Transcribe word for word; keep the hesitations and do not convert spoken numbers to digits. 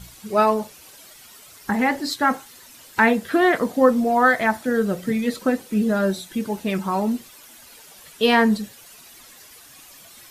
well, I had to stop. I couldn't record more after the previous clip because people came home. And